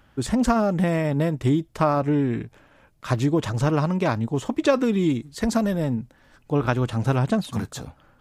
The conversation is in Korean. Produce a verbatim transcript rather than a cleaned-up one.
생산해낸 데이터를 가지고 장사를 하는 게 아니고 소비자들이 생산해낸 걸 가지고 장사를 하지 않습니까? 그렇죠.